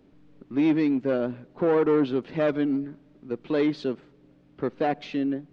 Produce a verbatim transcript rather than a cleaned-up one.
leaving the corridors of heaven, the place of perfection,